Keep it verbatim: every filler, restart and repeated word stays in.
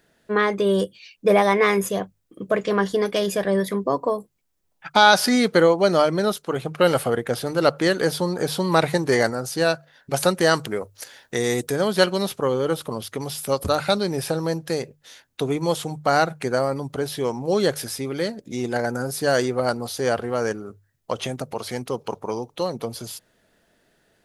Más de, de la ganancia, porque imagino que ahí se reduce un poco. Ah, sí, pero bueno, al menos por ejemplo en la fabricación de la piel es un, es un margen de ganancia bastante amplio. Eh, tenemos ya algunos proveedores con los que hemos estado trabajando. Inicialmente tuvimos un par que daban un precio muy accesible y la ganancia iba, no sé, arriba del ochenta por ciento por ciento por producto. Entonces